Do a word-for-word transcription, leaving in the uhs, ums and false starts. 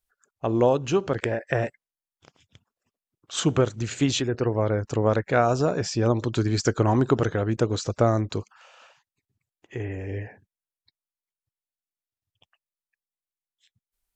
alloggio perché è super difficile trovare, trovare casa e sia da un punto di vista economico perché la vita costa tanto. E